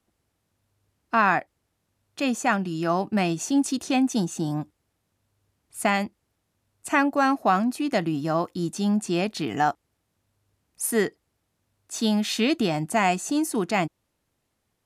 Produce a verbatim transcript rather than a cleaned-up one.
二、这项旅游每星期天进行。三、参观皇居的旅游已经截止了。四、请十点在新宿站。